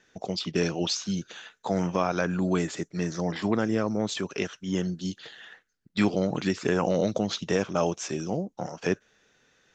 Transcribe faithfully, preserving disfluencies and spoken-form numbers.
On considère aussi qu'on va la louer, cette maison, journalièrement sur Airbnb durant les, on, on considère la haute saison. En fait,